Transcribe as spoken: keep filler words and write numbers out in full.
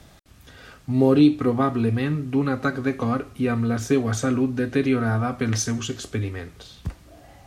Morí probablement d'un atac de cor i amb la seva salut deteriorada pels seus experiments.